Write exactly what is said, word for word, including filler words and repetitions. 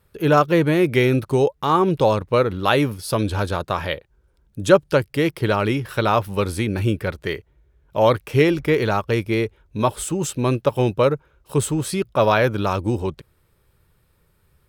علاقے میں گیند کو عام طور پر 'لائیو' سمجھا جاتا ہے جب تک کہ کھلاڑی خلاف ورزی نہیں کرتے اور کھیل کے علاقے کے مخصوص منطقوں پر خصوصی قواعد لاگو ہوتے۔